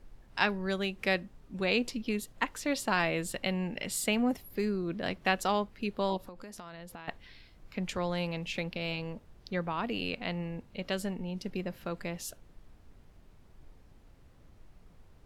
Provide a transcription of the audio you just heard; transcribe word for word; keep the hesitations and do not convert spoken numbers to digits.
a really good way to use exercise, and same with food. Like that's all people focus on, is that controlling and shrinking your body, and it doesn't need to be the focus.